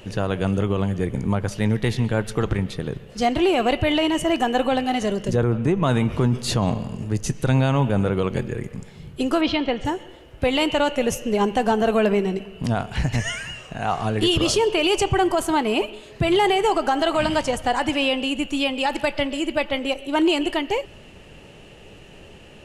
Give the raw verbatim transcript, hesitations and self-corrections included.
చాలా గందరగోళంగా జరిగింది. మాకు అసలు ఇన్విటేషన్ కార్డ్స్ కూడా ప్రింట్ చేయలేదు. జనరల్లీ ఎవరి పెళ్ళైనా సరే గందరగోళంగానే జరుగుతుంది జరుగుద్ది మాది ఇంకొంచెం విచిత్రంగానూ గందరగోళంగా జరిగింది. ఇంకో విషయం తెలుసా, పెళ్ళైన తర్వాత తెలుస్తుంది అంత గందరగోళమేనని. ఈ విషయం తెలియచెప్పడం కోసమనే పెళ్ళి అనేది ఒక గందరగోళంగా చేస్తారు. అది వేయండి, ఇది తీయండి, అది పెట్టండి, ఇది పెట్టండి, ఇవన్నీ ఎందుకంటే